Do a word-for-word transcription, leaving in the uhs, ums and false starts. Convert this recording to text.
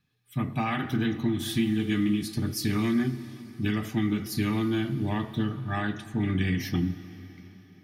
Fa parte del consiglio di amministrazione della Fondazione Water Right Foundation.